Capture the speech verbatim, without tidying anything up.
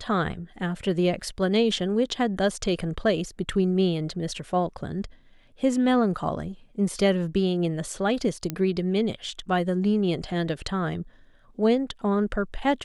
time after the explanation which had thus taken place between me and Mister Falkland, his melancholy, instead of being in the slightest degree diminished by the lenient hand of time, went on perpetually